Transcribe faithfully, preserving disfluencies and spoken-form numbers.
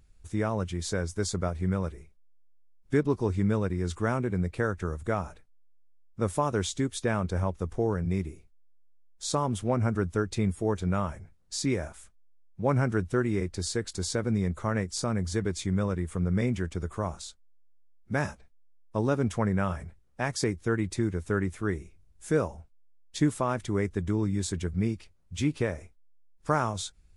Theology says this about humility. Biblical humility is grounded in the character of God. The Father stoops down to help the poor and needy. Psalms one thirteen four to nine, cf. one thirty-eight to six to seven. The incarnate Son exhibits humility from the manger to the cross. Matt. eleven twenty-nine, Acts eight thirty-two to thirty-three, Phil. two five to eight. The dual usage of meek, G K. Prowse.